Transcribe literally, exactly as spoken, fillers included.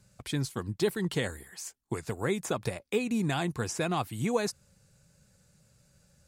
Options from different carriers with rates up to eighty-nine percent off U S